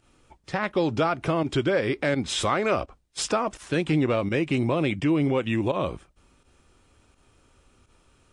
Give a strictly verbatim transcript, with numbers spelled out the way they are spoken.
Tackle dot com today and sign up. Stop thinking about making money doing what you love.